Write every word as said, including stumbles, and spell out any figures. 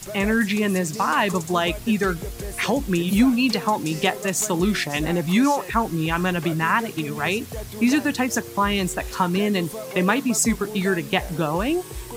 energy and this vibe of like, either help me, you need to help me get this solution. And if you don't help me, I'm going to be mad at you, right? These are the types of clients that come in and they might be super eager to get going,